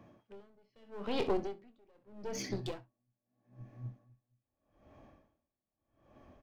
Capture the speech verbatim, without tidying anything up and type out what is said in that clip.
l'un des favoris au début de la Bundesliga.